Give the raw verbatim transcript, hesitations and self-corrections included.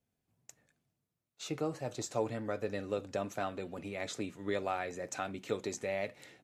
Should Ghost have just told him rather than look dumbfounded when he actually realized that Tommy killed his dad?